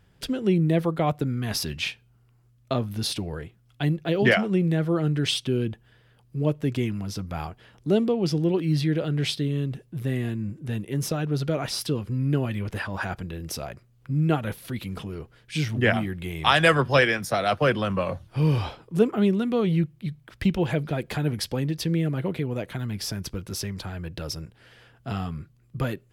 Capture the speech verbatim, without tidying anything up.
ultimately never got the message of the story. I, I ultimately yeah. never understood what the game was about. Limbo was a little easier to understand than than Inside was about. I still have no idea what the hell happened to Inside. Not a freaking clue. It's just a yeah. weird game. I never played Inside. I played Limbo. Lim- I mean, Limbo, you, you people have like kind of explained it to me. I'm like, okay, well, that kind of makes sense, but at the same time, it doesn't. Um, but